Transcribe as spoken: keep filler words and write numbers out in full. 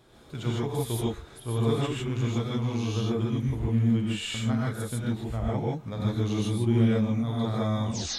Deci au făcut stop. Sprowadzają się ludzie do tego, że według powinny być na akcenty mało, dlatego że z góry jadą auta